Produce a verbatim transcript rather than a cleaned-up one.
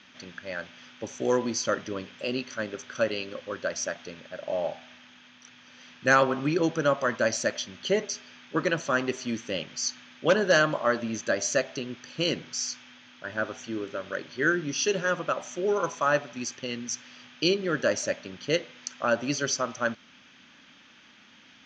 pan before we start doing any kind of cutting or dissecting at all. Now, when we open up our dissection kit, we're going to find a few things. One of them are these dissecting pins. I have a few of them right here. You should have about four or five of these pins in your dissecting kit. Uh, these are sometimes